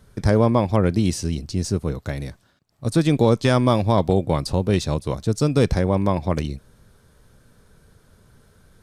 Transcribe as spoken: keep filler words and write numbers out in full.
台湾漫画的历史演进是否有概念？啊，最近国家漫画博物馆筹备小组啊，就针对台湾漫画的演